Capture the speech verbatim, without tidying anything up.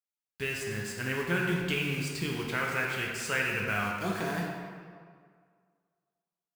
business, and they were going to do games too, which I was actually excited about. Okay.